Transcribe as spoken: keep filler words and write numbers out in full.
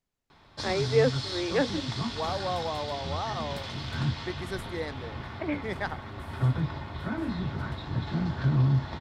Ay, Dios mío. Wow, wow, wow, wow, wow. Vicky se extiende.